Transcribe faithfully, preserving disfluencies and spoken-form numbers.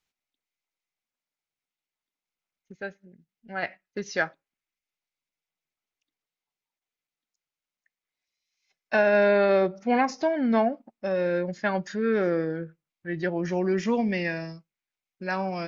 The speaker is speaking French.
C'est ça, c'est... Ouais, c'est sûr. Euh, pour l'instant, non. Euh, on fait un peu, euh, je vais dire au jour le jour, mais euh, là, on,